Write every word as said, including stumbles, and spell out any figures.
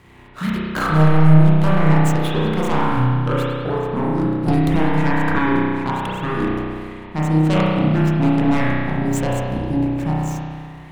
I could call that's a truly bizarre burst forth moment when a turn half kind, half defiant, as he felt he must make a merit of necessity and confess.